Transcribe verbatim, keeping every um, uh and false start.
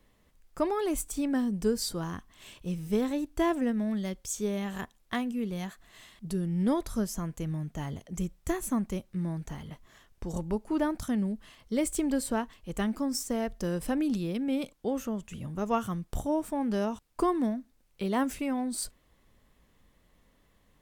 Comment l'estime de soi est véritablement la pierre angulaire de notre santé mentale, de ta santé mentale. Pour beaucoup d'entre nous, l'estime de soi est un concept familier, mais aujourd'hui, on va voir en profondeur comment et l'influence